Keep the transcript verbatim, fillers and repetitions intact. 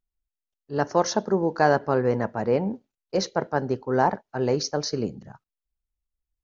La força provocada pel vent aparent és perpendicular a l'eix del cilindre.